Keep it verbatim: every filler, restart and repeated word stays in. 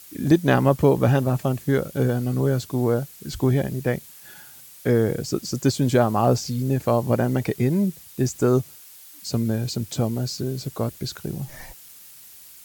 lidt nærmere på, hvad han var for en fyr, øh, når nu jeg skulle, øh, skulle herind i dag. Øh, så, så det synes jeg er meget sigende for, hvordan man kan ende det sted, som, øh, som Thomas øh, så godt beskriver.